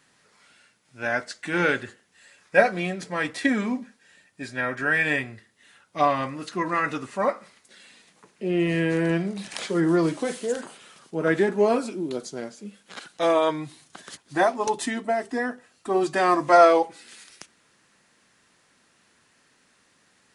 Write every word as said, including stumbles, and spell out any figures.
That's good. That means my tube is now draining. Um, let's go around to the front and show you really quick here. What I did was, ooh, that's nasty. Um, that little tube back there goes down about